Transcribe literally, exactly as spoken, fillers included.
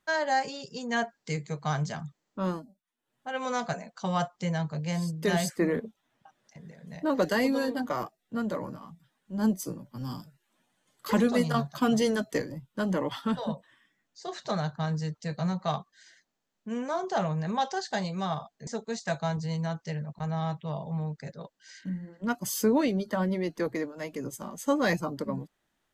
らいいなっていう曲あんじゃん。うん。あれもなんかね、変わってなんか現知ってる知代風にってる。なってんだよね。なんかだいぶ、なん子供、か、なんだろうな。なんつうのかな。ソフ軽めトになった感な感じになったよね。なんだろう。じ。ソフトな感じっていうかなんか、なんだろうね。まあ確かにまあ、即した感じになってるのかなとは思うけど。うん、なんかすごい見たアニメってわけでもないけどさ、サザエさんとかも